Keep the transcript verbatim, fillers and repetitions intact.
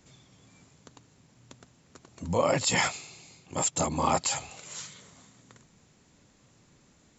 батя автомат.